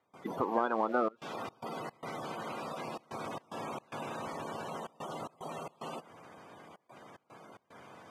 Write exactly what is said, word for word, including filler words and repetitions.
Put line on those.